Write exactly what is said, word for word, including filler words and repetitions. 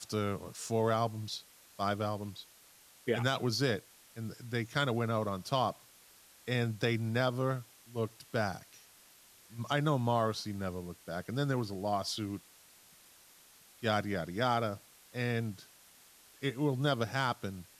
after four albums, five albums. Yeah. And that was it. And they kind of went out on top. And they never looked back. I know Morrissey never looked back. And then there was a lawsuit, yada, yada, yada. And it will never happen